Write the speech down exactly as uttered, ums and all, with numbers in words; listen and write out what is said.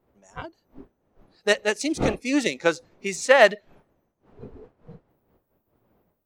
mad? That, that seems confusing because he said,